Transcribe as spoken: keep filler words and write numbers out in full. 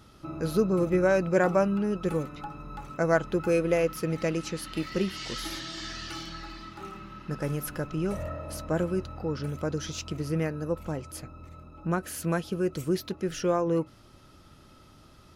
Зубы выбивают барабанную дробь, а во рту появляется металлический привкус. Наконец копье вспарывает кожу на подушечке безымянного пальца. Макс смахивает выступившую алую